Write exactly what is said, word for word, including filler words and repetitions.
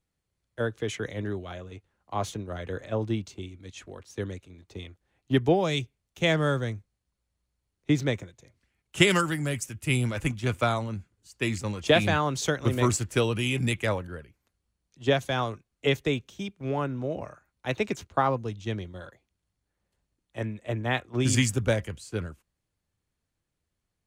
Eric Fisher, Andrew Wiley, Austin Ryder, L D T, Mitch Schwartz. They're making the team. Your boy, Cam Irving, he's making the team. Cam Irving makes the team. I think Jeff Allen stays on the Jeff team. Jeff Allen certainly makes versatility, and Nick Allegretti. Jeff Allen, if they keep one more, I think it's probably Jimmy Murray. And and that leaves... Because he's the backup center.